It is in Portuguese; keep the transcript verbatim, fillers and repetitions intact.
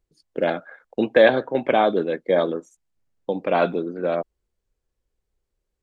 pra, com terra comprada daquelas, compradas já.